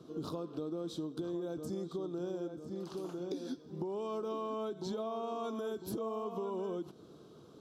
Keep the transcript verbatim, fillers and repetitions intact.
میخواد داداشو غیرتی کنه. برو جان تو بود